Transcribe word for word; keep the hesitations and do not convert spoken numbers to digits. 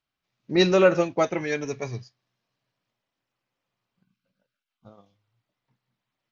Mil dólares son cuatro millones de pesos. No.